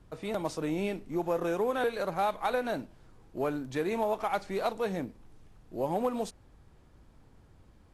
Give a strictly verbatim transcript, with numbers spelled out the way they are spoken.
فينا مصريين يبررون للإرهاب علنا، والجريمة وقعت في أرضهم وهم المسلمين.